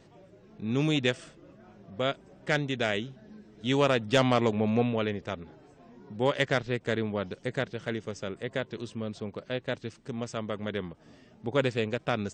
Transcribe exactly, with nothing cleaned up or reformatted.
nu muy def ba candidat yi yi war a jàmmarloog moom moom moo leen di tànn boo écarté Karim Wade écarté Khalifa Sall écarté Ousmane Sonko écarté Massamba ak Mademba bu ko defee nga tànn